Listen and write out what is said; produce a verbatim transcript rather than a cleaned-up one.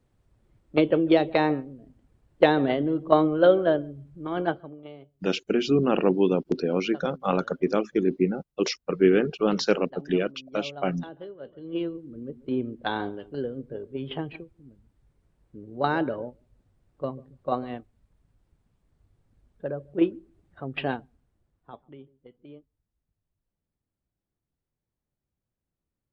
Ngay trong gia can, cha mẹ nuôi con lớn lên, nói nó không nghe. Després d'una rebuda apoteòsica a la capital filipina, els supervivents van ser repatriats a Espanya. Thương yêu, mình mới tìm tàng được cái lượng từ bi sáng suốt của mình. Mình quá độ con con em. Cái đó quý, không sao. Học đi để tiến.